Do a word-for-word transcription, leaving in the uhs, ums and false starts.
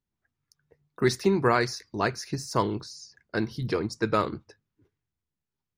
Christine Brice likes his songs and he joins the band.